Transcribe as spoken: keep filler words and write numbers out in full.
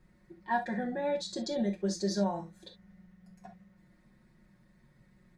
after her marriage to Dimit was dissolved.